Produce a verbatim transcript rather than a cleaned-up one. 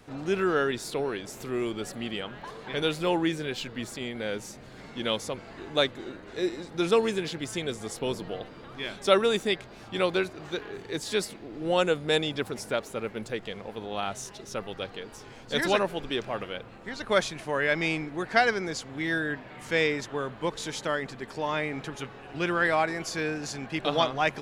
literary stories through this medium, and there's no reason it should be seen as, you know, some like it, there's no reason it should be seen as disposable. Yeah. So I really think, you know, there's the, it's just one of many different steps that have been taken over the last several decades. So it's wonderful a, to be a part of it. Here's a question for you. I mean, we're kind of in this weird phase where books are starting to decline in terms of literary audiences, and people uh-huh. want like